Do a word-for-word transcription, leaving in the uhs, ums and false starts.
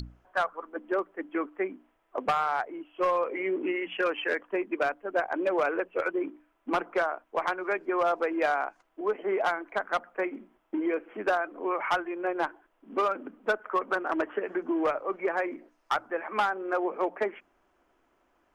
ta qurba joogta joogtay baa isoo isoo sheegtay dibaatada anna waa la socday marka waxaan uga jawaabayaa wixii aan ka qabtay iyo sidaan u xalinayna dadkoo dhan ama shacbigu waa og yahay Cabdiraxmaanna wuxuu ka